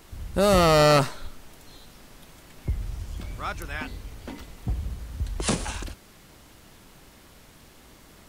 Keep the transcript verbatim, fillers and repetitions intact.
Uh. Roger that.